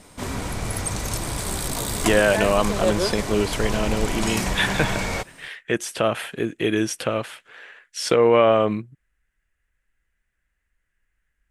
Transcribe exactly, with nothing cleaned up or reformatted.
Yeah, no, I'm I'm in Saint Louis right now. I know what you mean. It's tough. It it is tough. So um